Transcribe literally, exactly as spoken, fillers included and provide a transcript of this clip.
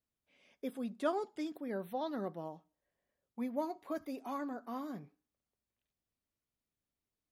If we don't think we are vulnerable, we won't put the armor on.